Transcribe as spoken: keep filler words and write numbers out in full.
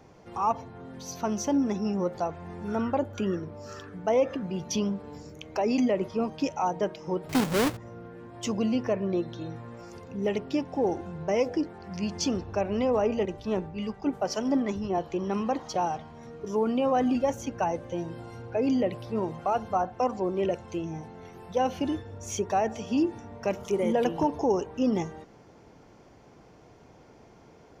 आप फंक्शन नहीं होता। नंबर तीन, बैक बीचिंग। कई लड़कियों की आदत होती है चुगली करने की। लड़के को बैक बीचिंग करने वाली लड़कियां बिल्कुल पसंद नहीं आती। नंबर चार, रोने वाली या शिकायतें। कई लड़कियों बात बात पर रोने लगती हैं या फिर शिकायत ही करती रहती हैं। लड़कों को इन